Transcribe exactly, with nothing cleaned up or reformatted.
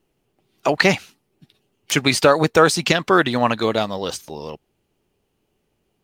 Okay. Should we start with Darcy Kuemper, or do you want to go down the list a little?